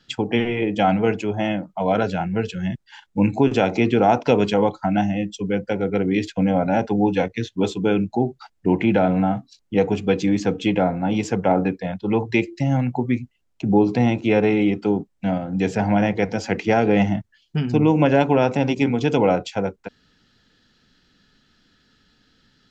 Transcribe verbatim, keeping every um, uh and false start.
छोटे जानवर जो हैं, आवारा जानवर जो हैं, उनको जाके जो रात का बचा हुआ खाना है सुबह तक अगर वेस्ट होने वाला है तो वो जाके सुबह सुबह उनको रोटी डालना या कुछ बची हुई सब्जी डालना, ये सब डाल देते हैं। तो लोग देखते हैं उनको भी कि बोलते हैं कि अरे ये तो अ, जैसे हमारे यहाँ कहते हैं सठिया गए हैं। तो हम्म। लोग मजाक उड़ाते हैं, लेकिन मुझे तो बड़ा अच्छा लगता है।